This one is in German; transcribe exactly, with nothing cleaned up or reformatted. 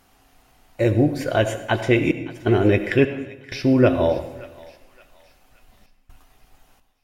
Er wuchs als Atheist an einer christlichen Schule auf.